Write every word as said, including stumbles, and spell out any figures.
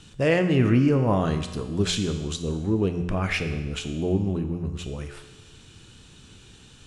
Then he realised that Lucian was the ruling passion in this lonely woman's life.